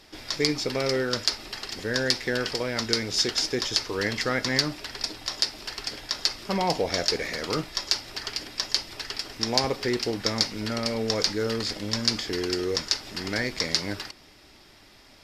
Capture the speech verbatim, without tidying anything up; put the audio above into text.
Feeding some other very carefully. I'm doing six stitches per inch right now. I'm awful happy to have her. A lot of people don't know what goes into making